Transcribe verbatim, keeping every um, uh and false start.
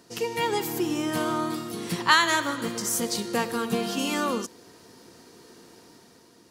You can really feel I never meant to set you back on your heels.